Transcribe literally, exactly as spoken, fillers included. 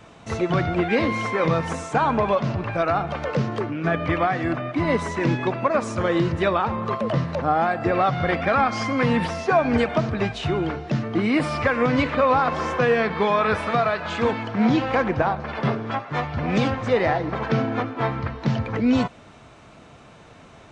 Сегодня весело с самого утра, напеваю песенку про свои дела. А дела прекрасные, все мне по плечу, и скажу, не хвастая, горы сворачу. Никогда не теряй, не